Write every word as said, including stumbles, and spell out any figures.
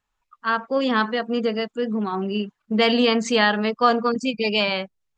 आपको यहाँ पे अपनी जगह पे घुमाऊंगी। दिल्ली एन सी आर में कौन कौन सी जगह है।